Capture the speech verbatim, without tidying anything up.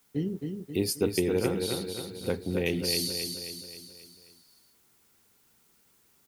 És de pedres, de gneis.